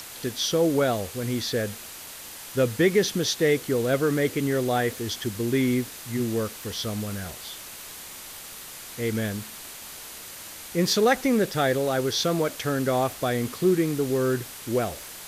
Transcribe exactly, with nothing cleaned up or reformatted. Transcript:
did so well when he said, "The biggest mistake you'll ever make in your life is to believe you work for someone else." Amen. In selecting the title, I was somewhat turned off by including the word wealth.